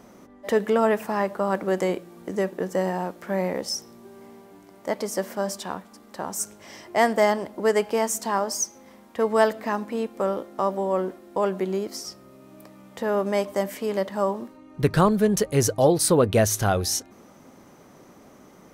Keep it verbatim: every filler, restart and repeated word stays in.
To glorify God with the, the, the prayers. That is the first task. And then with the guest house, to welcome people of all, all beliefs, to make them feel at home. The convent is also a guest house.